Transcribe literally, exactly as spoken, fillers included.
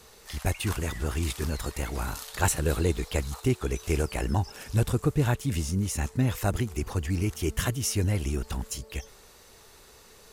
qui pâturent l'herbe riche de notre terroir. Grâce à leur lait de qualité collecté localement, notre coopérative Isigny Sainte-Mère fabrique des produits laitiers traditionnels et authentiques.